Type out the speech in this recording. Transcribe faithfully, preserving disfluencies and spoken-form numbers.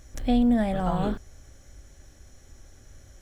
ตัวเองเหนื่อยเหรอ